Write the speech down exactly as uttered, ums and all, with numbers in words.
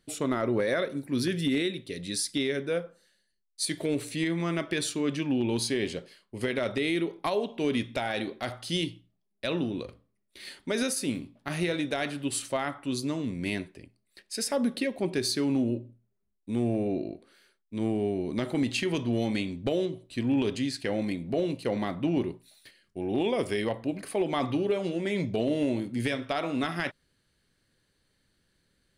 Bolsonaro era, inclusive ele, que é de esquerda, se confirma na pessoa de Lula, ou seja, o verdadeiro autoritário aqui é Lula. Mas assim, a realidade dos fatos não mentem. Você sabe o que aconteceu no, no, no, na comitiva do homem bom, que Lula diz que é homem bom, que é o Maduro? O Lula veio a público e falou: Maduro é um homem bom, inventaram narrativa.